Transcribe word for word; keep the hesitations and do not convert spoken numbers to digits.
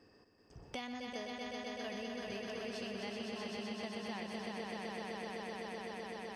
त्यानंतर कढईमध्ये थोडी शेंगदाणे भाजून त्याचं जाड